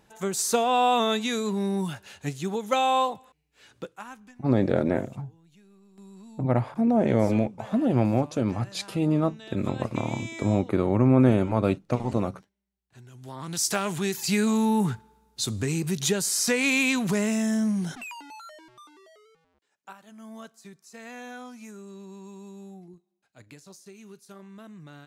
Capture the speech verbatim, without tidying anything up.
First saw you, you were all, but I've been ハノイだよね。だからハノイはもう、ハノイももうちょい街系になってんのかなって思うけど、俺もね、まだ行ったことなくて。And I wanna start with you, so baby just say when. I don't know what to tell you. I guess I'll say what's on my mind.